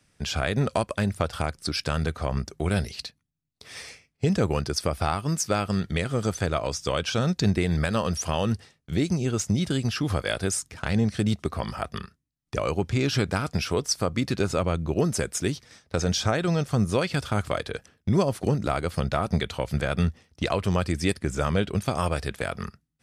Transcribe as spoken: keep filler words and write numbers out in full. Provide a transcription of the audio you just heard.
entscheiden, ob ein Vertrag zustande kommt oder nicht. Hintergrund des Verfahrens waren mehrere Fälle aus Deutschland, in denen Männer und Frauen wegen ihres niedrigen Schufa-Wertes keinen Kredit bekommen hatten. Der europäische Datenschutz verbietet es aber grundsätzlich, dass Entscheidungen von solcher Tragweite nur auf Grundlage von Daten getroffen werden, die automatisiert gesammelt und verarbeitet werden.